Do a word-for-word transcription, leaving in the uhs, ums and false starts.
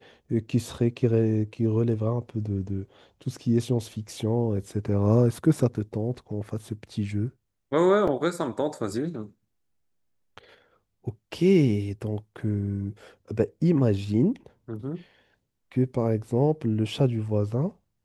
euh, qui serait, qui, ré- qui relèvera un peu de, de tout ce qui est science-fiction, et cetera. Est-ce que ça te tente qu'on fasse ce petit jeu? Ouais, ouais, en vrai, ça me tente, vas-y. Ok, donc euh, ben, imagine Mhm. que par exemple le chat du voisin